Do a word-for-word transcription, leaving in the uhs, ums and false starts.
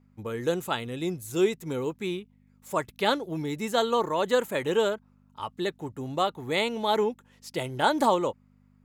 Wimbledon फायनलींत जैत मेळोवपी फटक्यान उमेदी जाल्लो रॉजर फेडरर आपल्या कुटुंबाक वेंग मारूंक स्टँडांत धांवलो.